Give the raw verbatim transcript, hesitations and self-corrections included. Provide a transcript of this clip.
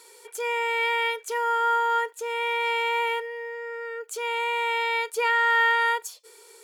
接就接接